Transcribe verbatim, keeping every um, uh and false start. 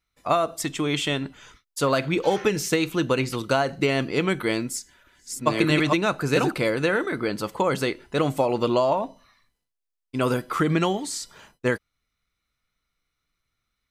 up situation. So like we open safely, but it's those goddamn immigrants fucking everything up because they don't care. They're immigrants, of course. They they don't follow the law. You know, they're criminals.